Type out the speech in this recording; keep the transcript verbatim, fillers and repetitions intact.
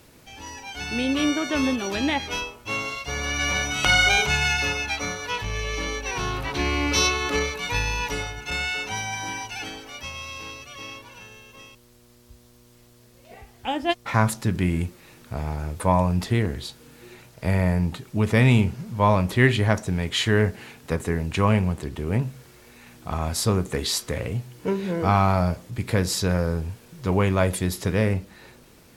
Menino de menone. Have to be uh, volunteers. And with any volunteers, you have to make sure that they're enjoying what they're doing uh, so that they stay. Mm-hmm. Uh, because uh, the way life is today,